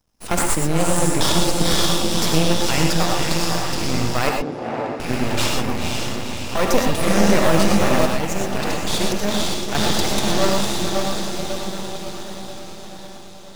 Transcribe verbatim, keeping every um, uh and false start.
faszinierende Geschichten und Themen eintaucht in den weiten Bühnenraum. Heute entführen wir euch auf eine Reise durch die Geschichte, Architektur